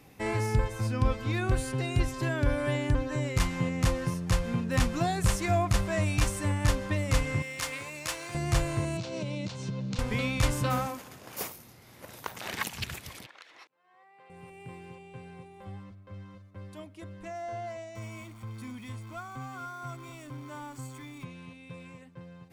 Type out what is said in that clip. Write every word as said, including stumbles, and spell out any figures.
So if you stay stirring this, then bless your face and peace. Peace off. Don't get paid to just